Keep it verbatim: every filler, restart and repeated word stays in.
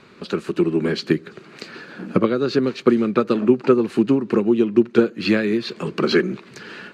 el nostre futur domèstic. A vegades hem experimentat el dubte del futur, però avui el dubte ja és el present.